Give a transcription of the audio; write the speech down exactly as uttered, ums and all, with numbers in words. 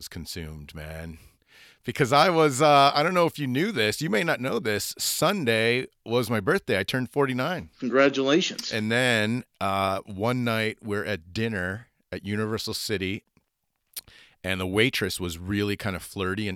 was consumed, man. Because I was, uh, I don't know if you knew this. You may not know this. Sunday was my birthday. I turned forty-nine. Congratulations. And then uh, one night we're at dinner at Universal City, and the waitress was really kind of flirty and